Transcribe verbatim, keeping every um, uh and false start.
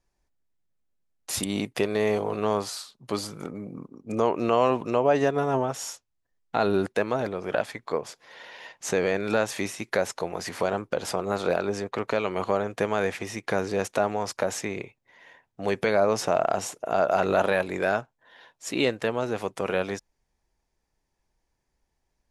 Sí, tiene unos, pues mm, no, no, no vaya nada más al tema de los gráficos. Se ven las físicas como si fueran personas reales. Yo creo que a lo mejor en tema de físicas ya estamos casi muy pegados a, a s- a- a la realidad. Sí, en temas de fotorrealismo.